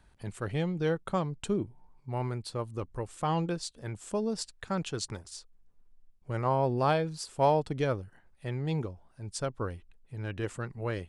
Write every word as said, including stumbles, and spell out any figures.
And for him there come, too, moments of the profoundest and fullest consciousness, when all lives fall together and mingle and separate in a different way.